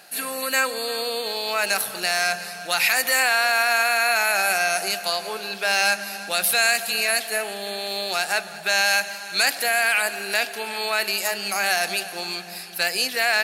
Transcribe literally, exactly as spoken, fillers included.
زيتونا ونخلا وحدائق غلبا وفاكهة وأبا متاعا لكم ولأنعامكم فإذا